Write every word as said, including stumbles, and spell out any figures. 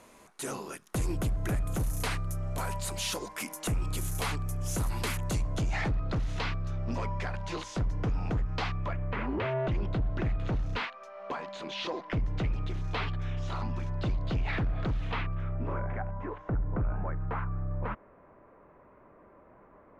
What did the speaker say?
Делай деньги, блядь, в факт. Пальцем щелкай деньги в банк. Самый дикий, это факт. Мой гордился бы мой папа. Делай деньги, блядь, в факт. Пальцем щелкай деньги в банк. Самый дикий, это факт. Мой гордился бы мой папа.